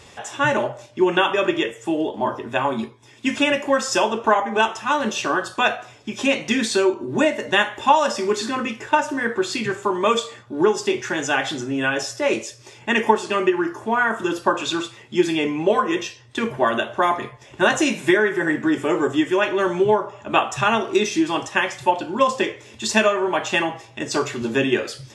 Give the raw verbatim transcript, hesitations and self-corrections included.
title, you will not be able to get full market value. You can, of course, sell the property without title insurance, but you can't do so with that policy, which is going to be customary procedure for most real estate transactions in the United States. And of course, it's going to be required for those purchasers using a mortgage to acquire that property. Now, that's a very, very brief overview. If you'd like to learn more about title issues on tax defaulted real estate, just head over to my channel and search for the videos.